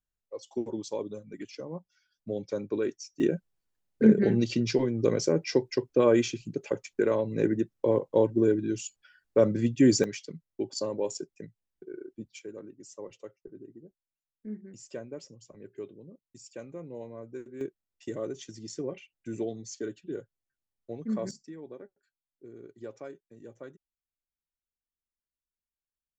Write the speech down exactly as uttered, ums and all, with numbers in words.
biraz kurgusal bir dönemde geçiyor ama Mount and Blade diye. Hı hı. Ee, onun ikinci oyununda mesela çok çok daha iyi şekilde taktikleri anlayabilip algılayabiliyorsun. Ben bir video izlemiştim. Bu sana bahsettiğim e, şeylerle ilgili, savaş taktikleriyle ilgili. Hı hı. İskender sanırsam yapıyordu bunu. İskender normalde bir piyade çizgisi var. Düz olması gerekir ya. Onu hı hı. kasti olarak e, yatay yatay değil,